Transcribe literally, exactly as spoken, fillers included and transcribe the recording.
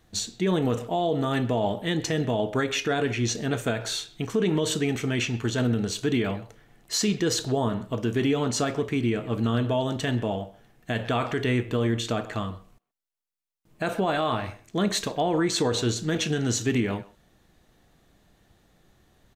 dealing with all nine ball and ten ball break strategies and effects, including most of the information presented in this video, see Disc one of the Video Encyclopedia of nine ball and ten ball at D R Dave Billiards dot com. F Y I, links to all resources mentioned in this video